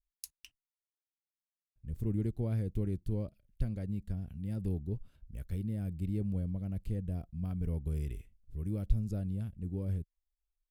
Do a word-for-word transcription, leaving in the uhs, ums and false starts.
Nĩ bũrũri ũrĩkũ wahetwo rĩtwa Tanganyika nĩ athũngũ mĩaka-inĩ ya ngiri ĩmwe magana kenda ma mĩrongo ĩrĩ. Bũrũri wa Tanzania nĩguo wahetwo